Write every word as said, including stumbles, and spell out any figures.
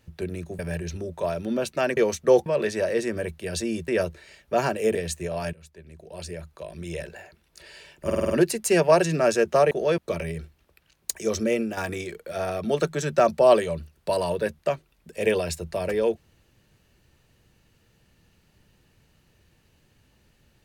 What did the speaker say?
niin kuin vevehdys mukaan. Ja mun mielestä nämä niin olisi dokvallisia esimerkkejä siitä ja vähän edesti aidosti niin kuin asiakkaan mieleen. No, no nyt sitten siihen varsinaiseen tarinoikkariin, jos mennään, niin ää, multa kysytään paljon palautetta erilaista tarjouksista.